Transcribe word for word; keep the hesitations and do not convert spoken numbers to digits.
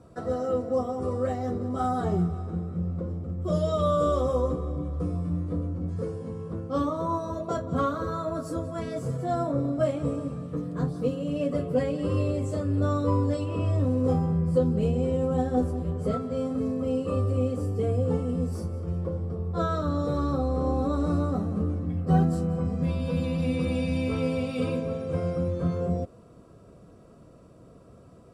The war and mine. Oh, all my powers are wasted away. I feel the place and only look. Some mirrors sending me these days. Oh, touch me.